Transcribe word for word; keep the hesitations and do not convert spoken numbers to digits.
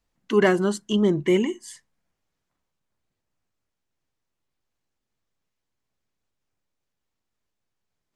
Duraznos y menteles.